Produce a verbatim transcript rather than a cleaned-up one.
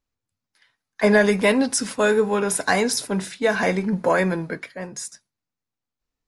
Einer Legende zufolge wurde es einst von vier heiligen Bäumen begrenzt.